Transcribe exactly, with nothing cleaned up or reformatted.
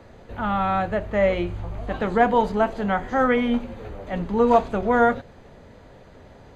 uh, that they that the rebels left in a hurry and blew up the work.